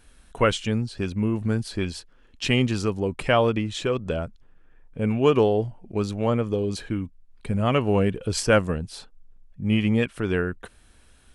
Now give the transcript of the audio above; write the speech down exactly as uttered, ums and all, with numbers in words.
questions, his movements, his changes of locality showed that. And Woodall was one of those who cannot avoid a severance, needing it for their